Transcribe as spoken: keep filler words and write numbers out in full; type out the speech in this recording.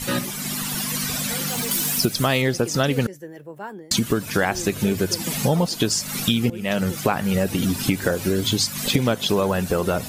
So to my ears, that's not even a super drastic move. That's almost just evening out and flattening out the E Q card. There's just too much low-end build-up.